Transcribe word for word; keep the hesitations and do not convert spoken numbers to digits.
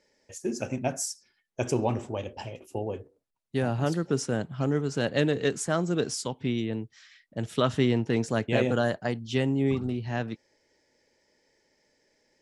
I think that's that's a wonderful way to pay it forward. Yeah, one hundred percent, one hundred percent. And it, it sounds a bit soppy and and fluffy and things like yeah, that, yeah. but I, I genuinely have